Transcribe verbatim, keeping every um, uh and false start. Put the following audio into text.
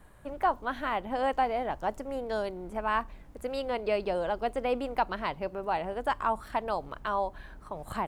บินกลับมาหาเธอตอนนี้เราก็จะมีเงินใช่ปะจะมีเงินเยอะๆเราก็จะได้บินกลับมาหาเธอบ่อยๆเธอก็จะเอาขนมเอาของขวัญ